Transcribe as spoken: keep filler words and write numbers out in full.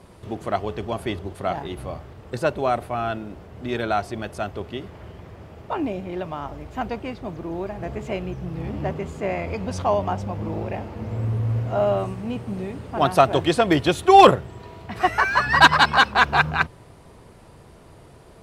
boekvraag, wat ik een Facebookvraag ja. even. Is dat waar van die relatie met Santoki? Oh nee, helemaal niet. Santoki is mijn broer en dat is hij niet nu. Dat is, uh, ik beschouw hem als mijn broer. Uh, niet nu. Want Santoki is een beetje stoer.